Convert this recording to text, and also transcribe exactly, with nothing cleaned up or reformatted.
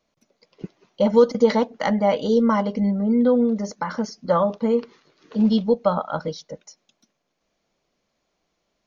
Er wurde direkt an der ehemaligen Mündung des Baches Dörpe in die Wupper errichtet.